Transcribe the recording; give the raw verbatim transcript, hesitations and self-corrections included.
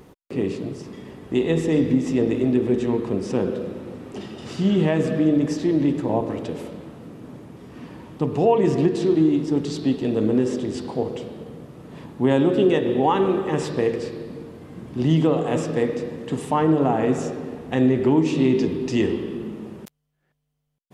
the S A B C and the individual concerned, he has been extremely cooperative. The ball is literally, so to speak, in the ministry's court. We are looking at one aspect, legal aspect, to finalize and negotiate a deal.